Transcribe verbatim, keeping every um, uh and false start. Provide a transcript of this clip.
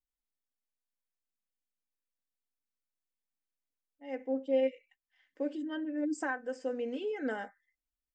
É, porque, porque no aniversário da sua menina.